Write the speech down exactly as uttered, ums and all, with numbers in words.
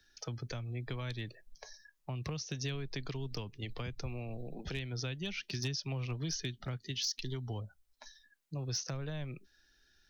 чтобы там не говорили. Он просто делает игру удобнее, поэтому время задержки здесь можно выставить практически любое. Ну, выставляем